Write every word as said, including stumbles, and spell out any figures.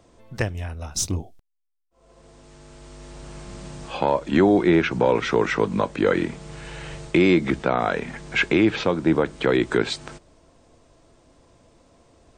Demján László. Ha jó és bal sorsod napjai, égtáj s évszak divattyai közt,